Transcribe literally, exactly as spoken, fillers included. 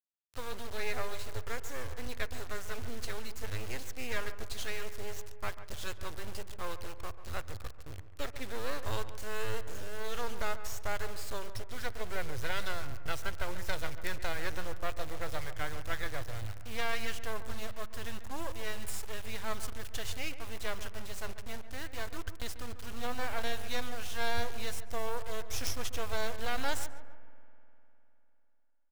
Z powodu ujechało się do pracy. Wynika to chyba z zamknięcia ulicy Węgierskiej, ale pocieszający jest fakt, że to będzie trwało tylko dwa tygodnie. Korki były od y, ronda w Starym Sączu. Duże problemy z rana, następna ulica zamknięta, jedna otwarta, druga zamykają, tragedia z rana. Ja jeżdżę ogólnie od rynku, więc wyjechałam sobie wcześniej, powiedziałam, że będzie zamknięty wiadukt. Jest to utrudnione, ale wiem, że jest to y, przyszłościowe dla nas.